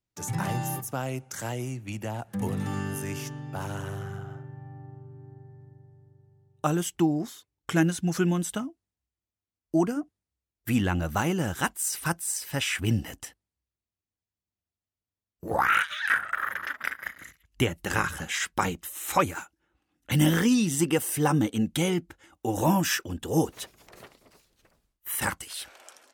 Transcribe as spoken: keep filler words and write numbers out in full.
Das eins, zwei, drei wieder unsichtbar. Alles doof, kleines Muffelmonster? Oder wie Langeweile ratzfatz verschwindet. Der Drache speit Feuer. Eine riesige Flamme in Gelb, Orange und Rot. Fertig.